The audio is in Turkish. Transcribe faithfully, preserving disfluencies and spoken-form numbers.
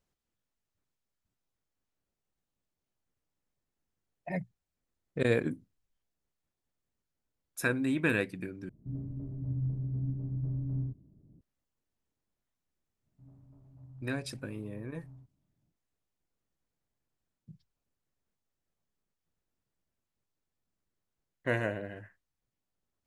Ee, Sen neyi merak ediyorsun diyor. Ne açıdan yani?